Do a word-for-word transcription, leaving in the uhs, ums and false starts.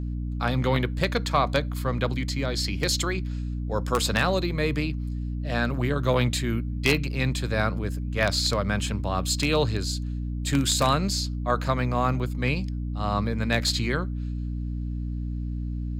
I am going to pick a topic from W T I C history, or personality maybe, and we are going to dig into that with guests. So I mentioned Bob Steele. His two sons are coming on with me um, in the next year.